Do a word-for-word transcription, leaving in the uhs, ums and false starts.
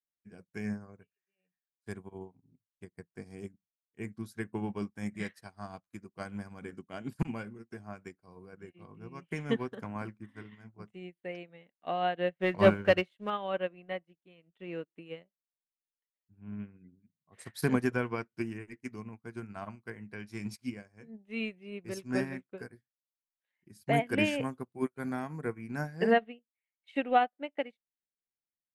जाते हैं और फिर वो क्या कहते हैं एक एक-दूसरे को वो बोलते हैं कि अच्छा हाँ, आपकी दुकान में हमारी दुकान हमारे बोलते हैं हाँ, देखा होगा, देखा जी, होगा। जी। वाक़ई में बहुत कमाल की फ़िल्म है, बहुत जी, सही में और फिर जब और करिश्मा और रवीना जी की एंट्री होती है। हुँ, और सबसे मज़ेदार बात तो ये है कि दोनों का जो नाम का इंटरचेंज किया है, जी, जी, बिल्कुल, इसमें बिल्कुल। कर इसमें पहले करिश्मा कपूर का नाम रवीना है रवि शुरुआत में करिश